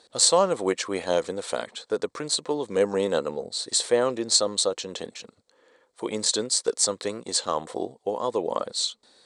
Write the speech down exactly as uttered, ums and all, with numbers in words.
a sign of which we have in the fact that the principle of memory in animals is found in some such intention, for instance that something is harmful or otherwise.